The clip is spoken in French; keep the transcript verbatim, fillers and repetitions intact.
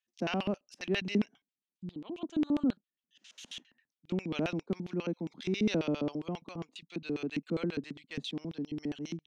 Tard. Salut Adeline. Bonjour tout le monde. Donc voilà, donc comme vous l'aurez compris, euh, on veut encore un petit peu de- d'école, d'éducation, de numérique,